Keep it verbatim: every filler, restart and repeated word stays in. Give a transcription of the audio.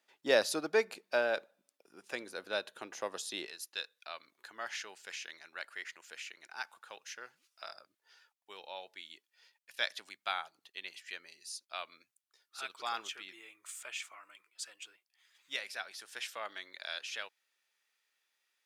Yeah, so the big uh, things that have led to controversy is that um, commercial fishing and recreational fishing and aquaculture um, will all be effectively banned in H P M As. Um, so the plan would be being fish farming, essentially. Yeah, exactly. So fish farming, uh, shell